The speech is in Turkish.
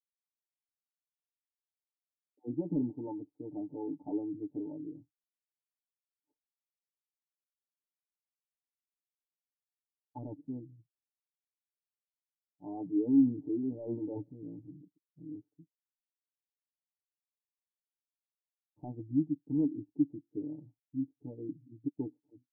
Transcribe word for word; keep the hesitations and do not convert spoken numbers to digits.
Joker mi kullanmak istiyor kanka? O kalan Joker var ya. Araçlı. Abi en şeyi aldım dersin ya. Kanka büyük ihtimal eski çıktı ya. Büyük ihtimal yüzde doksan.